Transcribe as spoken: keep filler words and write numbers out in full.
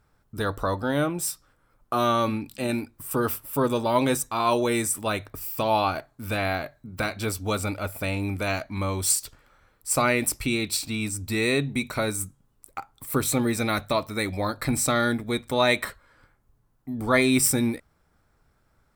their programs. Um, and for, for the longest, I always like thought that that just wasn't a thing that most science PhDs did, because for some reason I thought that they weren't concerned with like race and